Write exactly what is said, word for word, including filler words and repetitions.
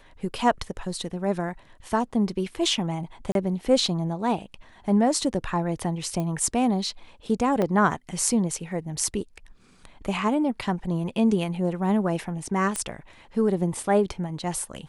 who kept the post of the river, thought them to be fishermen that had been fishing in the lake, and most of the pirates understanding Spanish, he doubted not as soon as he heard them speak. They had in their company an Indian who had run away from his master, who would have enslaved him unjustly.